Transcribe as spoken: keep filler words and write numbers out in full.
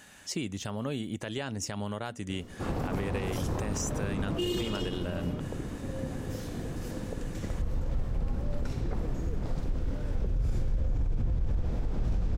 Sì, diciamo, noi italiani siamo onorati di avere il test in anteprima del...